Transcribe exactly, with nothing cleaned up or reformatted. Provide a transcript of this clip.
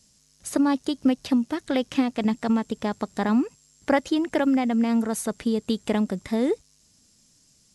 สมาชิกมัชชัมพักเลขาคณะกรรมการปกครองประธานกรมนายดำนางรัฐสภาตีกรมกังเธอ